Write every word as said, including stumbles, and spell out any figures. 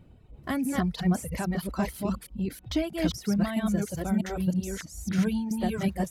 And sometimes cometh quite forth Jacob's remind us of our dreams, dreams that make us